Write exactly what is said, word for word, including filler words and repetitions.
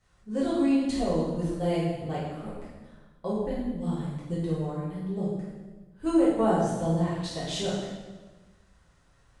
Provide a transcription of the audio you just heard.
Little green toad with leg like crook, open wide the door and look. Who it was the latch that shook?